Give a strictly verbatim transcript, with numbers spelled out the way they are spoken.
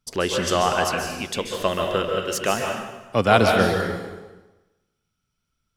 constellations are as you, you top the phone up at, at the sky. Oh, that is very cool.